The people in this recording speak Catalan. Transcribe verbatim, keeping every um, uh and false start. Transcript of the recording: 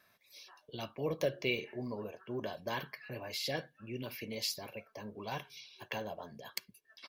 La porta té una obertura d'arc rebaixat i una finestra rectangular a cada banda.